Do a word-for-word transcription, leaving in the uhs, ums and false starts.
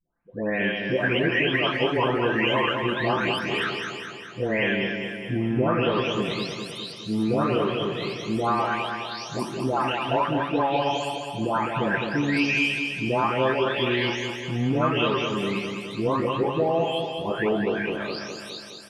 And I mean, it's like over where we are every time. And none of those things, none of those things, not, not Arkansas, not Tennessee, not L S U, none of those things run the football like Ole Miss does.